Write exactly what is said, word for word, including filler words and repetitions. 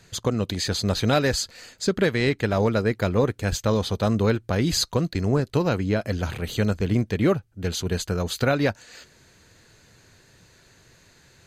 Con noticias nacionales, se prevé que la ola de calor que ha estado azotando el país continúe todavía en las regiones del interior del sureste de Australia.